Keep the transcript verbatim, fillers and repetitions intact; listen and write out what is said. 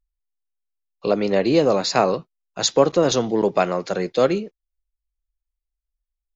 La mineria de la sal es porta desenvolupant al territori.